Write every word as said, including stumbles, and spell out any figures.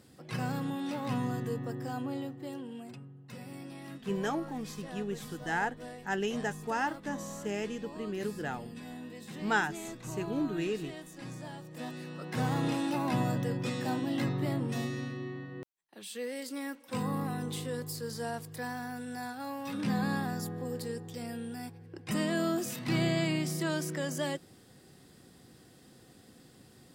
que não conseguiu estudar além da quarta série do primeiro grau. Mas, segundo ele, жизнь кончится завтра, она у нас будет длинной. Ты успей все сказать.